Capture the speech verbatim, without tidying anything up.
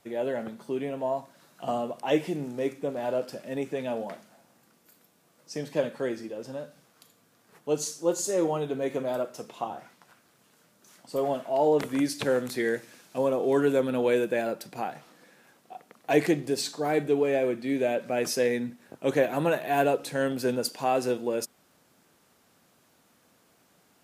together, I'm including them all, um, I can make them add up to anything I want. Seems kind of crazy, doesn't it? Let's, let's say I wanted to make them add up to pi. So I want all of these terms here, I want to order them in a way that they add up to pi. I could describe the way I would do that by saying, okay, I'm going to add up terms in this positive list.